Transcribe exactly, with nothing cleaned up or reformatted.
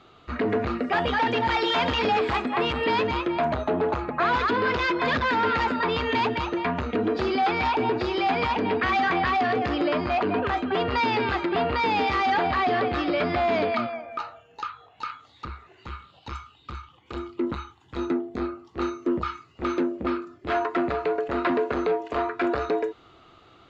कभी कभी पलिए मिले हस्ती में, आओ झूमना चुकाओ मस्ती में, जिले ले जिले ले आयो आयो जिले ले, मस्ती में मस्ती में आयो आयो जिले ले।